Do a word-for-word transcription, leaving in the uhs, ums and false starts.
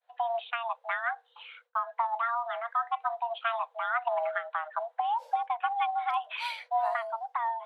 tin sai lệch đó. Còn từ đâu mà nó có cái thông tin sai lệch đó thì mình hoàn toàn không biết, với tư cách Linh ơi, nhưng mà cũng từ